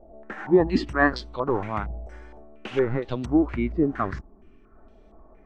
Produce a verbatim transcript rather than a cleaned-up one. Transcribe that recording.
Venice Branch có đồ họa. Về hệ thống vũ khí trên tàu,